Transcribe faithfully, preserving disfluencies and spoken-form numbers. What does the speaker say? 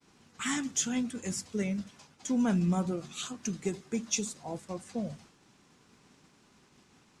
I am trying to explain to my mother how to get pictures off her phone.